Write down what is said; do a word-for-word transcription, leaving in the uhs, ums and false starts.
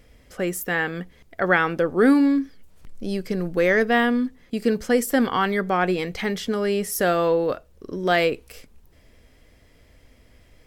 place them around the room. You can wear them. You can place them on your body intentionally. So like